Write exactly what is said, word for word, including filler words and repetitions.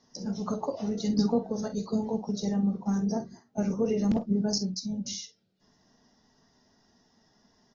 Avuga ko urugendo rwo kuva i Congo kugera mu Rwanda baruhuriramo ibibazo byinshi